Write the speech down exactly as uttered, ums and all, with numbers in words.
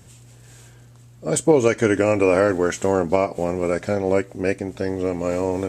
I suppose I could have gone to the hardware store and bought one, but I kind of like making things on my own.